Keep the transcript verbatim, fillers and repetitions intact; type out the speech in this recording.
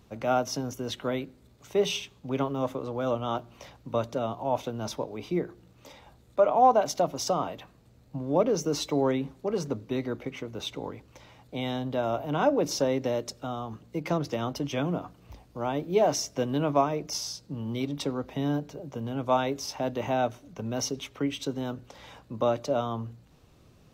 God sends this great fish. We don't know if it was a whale or not, but uh, often that's what we hear. But all that stuff aside, what is the story? What is the bigger picture of the story? And uh, and I would say that um, it comes down to Jonah, right? Yes, the Ninevites needed to repent. The Ninevites had to have the message preached to them. But um,